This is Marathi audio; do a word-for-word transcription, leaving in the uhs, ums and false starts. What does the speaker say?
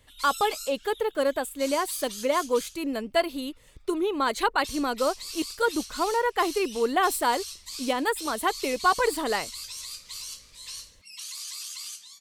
आपण एकत्र करत असलेल्या सगळ्या गोष्टींनंतरही तुम्ही माझ्या पाठीमागं इतकं दुखावणारं काहीतरी बोलला असाल यानंच माझा तिळपापड झालाय.